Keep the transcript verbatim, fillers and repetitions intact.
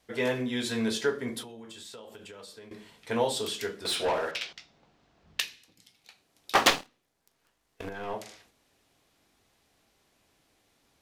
Again, using the stripping tool, which is self-adjusting, you can also strip this wire. And now,